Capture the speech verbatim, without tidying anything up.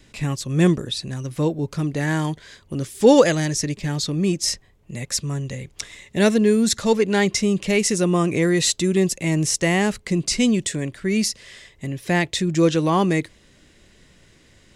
council members. Now, the vote will come down when the full Atlanta City Council meets next Monday. In other news, COVID nineteen cases among area students and staff continue to increase. And in fact, two Georgia lawmakers